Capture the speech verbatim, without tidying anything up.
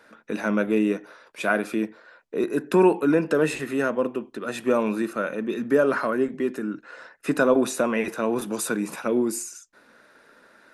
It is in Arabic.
الهمجيه، مش عارف ايه. الطرق اللي انت ماشي فيها برضو بتبقاش بيئه نظيفه، البيئه اللي حواليك بيئه ال... في تلوث سمعي، تلوث بصري، تلوث